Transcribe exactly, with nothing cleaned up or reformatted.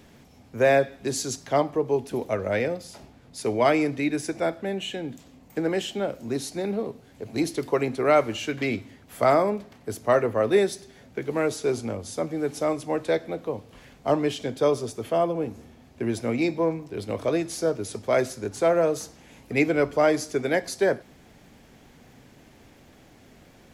that this is comparable to arayos. So why indeed is it not mentioned in the Mishnah? Lisninhu. At least according to Rav, it should be found as part of our list. The Gemara says no. Something that sounds more technical. Our Mishnah tells us the following. There is no yibum, there's no chalitza, this applies to the tzaras, and even applies to the next step.